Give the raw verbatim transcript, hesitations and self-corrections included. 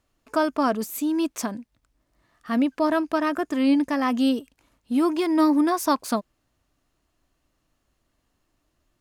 विकल्पहरू सीमित छन्! हामी परम्परागत ऋणका लागि योग्य नहुन सक्छौँ।